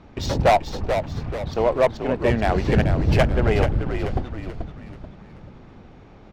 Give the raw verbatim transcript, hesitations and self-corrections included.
Stop, stop, stop. So what Rob's going to do now, he's going to check the reel.